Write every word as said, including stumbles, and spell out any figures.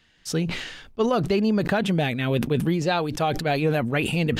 But look, they need McCutchen back now with with Reese out. We talked about, you know, that right-handed